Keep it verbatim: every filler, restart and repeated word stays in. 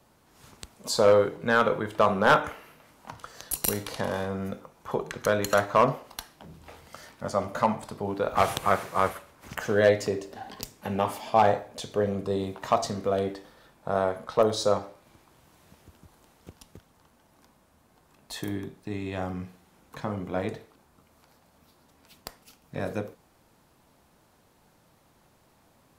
So now that we've done that, we can put the belly back on, as I'm comfortable that I've, I've, I've created enough height to bring the cutting blade uh, closer to the um, combing blade. Yeah, the